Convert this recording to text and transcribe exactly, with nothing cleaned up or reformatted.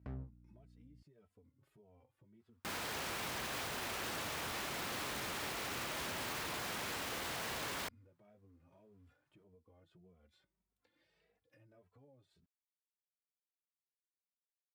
much easier for for for me to. The Bible of Jehovah God's words, and of course